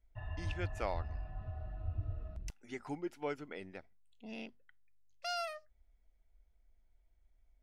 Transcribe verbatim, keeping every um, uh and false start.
Ich würde sagen, wir kommen jetzt mal zum Ende.